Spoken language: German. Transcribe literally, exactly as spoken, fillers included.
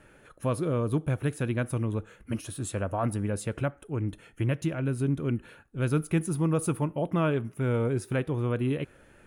quasi äh, so perplex ja die ganze Zeit nur so, Mensch, das ist ja der Wahnsinn, wie das hier klappt und wie nett die alle sind und, weil sonst kennst du es, wenn du von Ordner, äh, ist vielleicht auch so, weil die